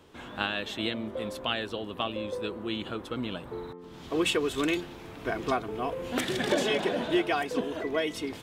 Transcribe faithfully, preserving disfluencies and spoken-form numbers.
Uh, she em inspires all the values that we hope to emulate. I wish I was winning, but I'm glad I'm not. you, you guys all look way too